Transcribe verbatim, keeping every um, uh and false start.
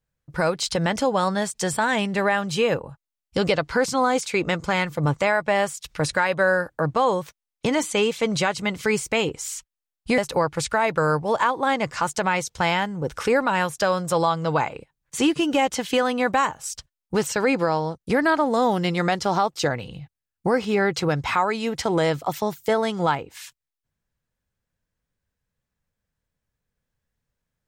approach to mental wellness designed around you. You'll get a personalized treatment plan from a therapist, prescriber, or both in a safe and judgment-free space. Your therapist or prescriber will outline a customized plan with clear milestones along the way, so you can get to feeling your best. With Cerebral, you're not alone in your mental health journey. We're here to empower you to live a fulfilling life.